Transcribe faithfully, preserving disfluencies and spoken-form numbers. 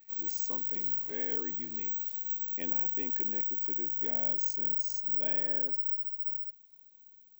Just something very unique. And I've been connected to this guy since last